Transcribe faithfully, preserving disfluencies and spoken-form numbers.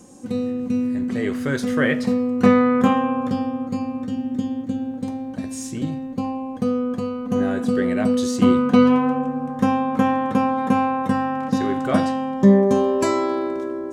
and play your first fret. That's C. Now let's bring it up to C. So we've got